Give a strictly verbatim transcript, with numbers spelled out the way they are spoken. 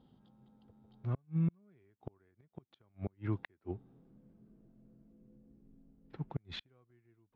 なんの絵これ、猫ちゃんもいるけど、特に調べれる